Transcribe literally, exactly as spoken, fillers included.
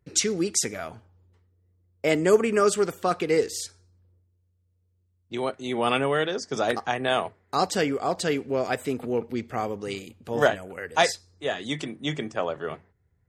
two weeks ago, and nobody knows where the fuck it is. You want you want to know where it is? Because I, I know. I'll tell you. I'll tell you. Well, I think we'll, we probably both right. know where it is. I, yeah, you can you can tell everyone.